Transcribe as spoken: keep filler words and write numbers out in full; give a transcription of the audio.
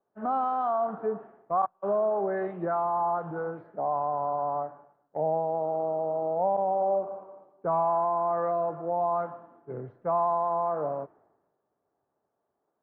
mountain, following yonder star. Oh, star of wonder, star of